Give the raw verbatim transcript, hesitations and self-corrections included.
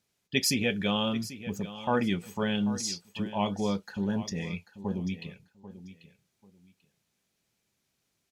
Dixie had gone Dixie had with a party of friends party of to friends Agua Caliente for the weekend. For the weekend.